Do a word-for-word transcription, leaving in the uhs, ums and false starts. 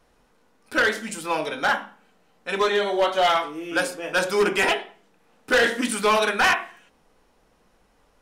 Perry's speech was longer than that. Anybody ever watch uh, Let's, Let's Do It Again? Perry's speech was longer than that.